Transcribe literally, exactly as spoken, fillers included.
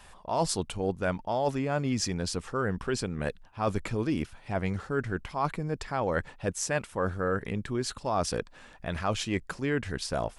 also told them all the uneasiness of her imprisonment, how the Caliph, having heard her talk in the tower, had sent for her into his closet, and how she had cleared herself,